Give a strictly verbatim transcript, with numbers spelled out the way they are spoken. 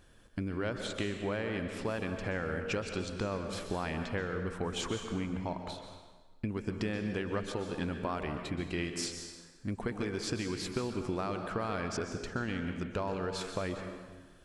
And the rest gave way and fled in terror, just as doves fly in terror before swift-winged hawks. And with a din they rustled in a body to the gates, and quickly the city was filled with loud cries at the turning of the dolorous fight.